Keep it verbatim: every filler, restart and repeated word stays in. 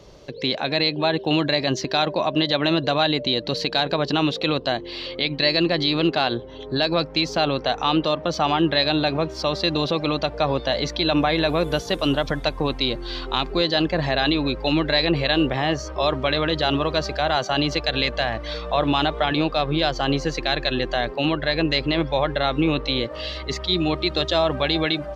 सकती है। अगर एक बार कोमो ड्रैगन शिकार को अपने जबड़े में दबा लेती है तो शिकार का बचना मुश्किल होता है। एक ड्रैगन का जीवन काल लगभग तीस साल होता है। आमतौर पर सामान्य ड्रैगन लगभग सौ से दो सौ किलो तक का होता है। इसकी लंबाई लगभग दस से पंद्रह फीट तक होती है। आपको ये जानकर हैरानी होगी, कोमो ड्रैगन हिरन, भैंस और बड़े बड़े जानवरों का शिकार आसानी से कर लेता है और मानव प्राणियों का भी आसानी से शिकार कर लेता है। कोमो ड्रैगन देखने में बहुत डरावनी होती है। इसकी मोटी त्वचा और बड़ी बड़ी